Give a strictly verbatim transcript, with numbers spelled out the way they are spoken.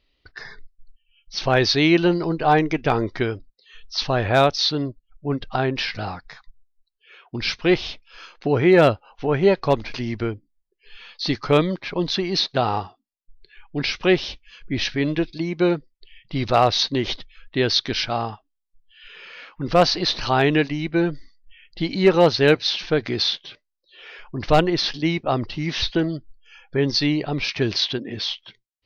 Zwei Seelen und ein Gedanke, zwei Herzen und ein Schlag. Und sprich, woher, woher kommt Liebe? Sie kommt und sie ist da. Und sprich, wie schwindet Liebe? Die war's nicht, der's geschah. Und was ist reine Liebe? Die ihrer selbst vergisst. Und wann ist Lieb am tiefsten? Wenn sie am stillsten ist.